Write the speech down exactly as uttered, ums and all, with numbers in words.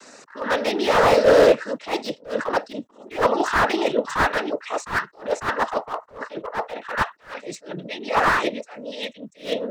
มันไม่มีอะไรเลยคือแค่หยิบเงินเข้ามากินเดี๋ยวลูกค้าไม่เห็นลูกค้านั่งอยู่แค่สามตัวด้วยซ้ำแล้วเขาบอกให้บอกว่าเป็นพนักงานที่เฉยๆไม่มีอะไรในตอนนี้จริงๆ